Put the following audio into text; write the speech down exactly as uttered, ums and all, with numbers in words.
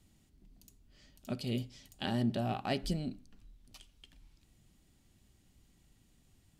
Okay, and uh, I can